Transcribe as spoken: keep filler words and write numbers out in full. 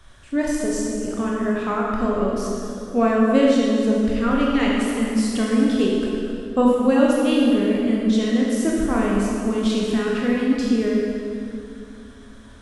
restlessly on her hot pillows, while visions of pounding ice and stirring cake, of Will's anger and Janet's surprise when she found her in tears,